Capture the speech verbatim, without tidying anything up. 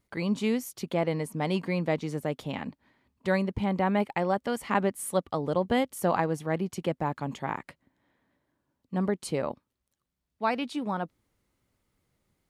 green juice to get in as many green veggies as I can. During the pandemic, I let those habits slip a little bit, so I was ready to get back on track. Number two, why did you want to